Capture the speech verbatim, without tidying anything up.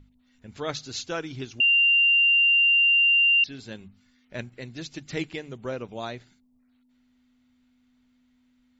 and for us to study His words and, and, and just to take in the bread of life.